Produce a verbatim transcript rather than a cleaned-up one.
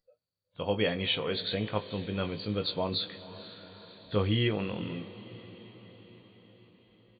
Da habe ich eigentlich schon alles gesehen gehabt und bin dann mit fünfundzwanzig da hin und, und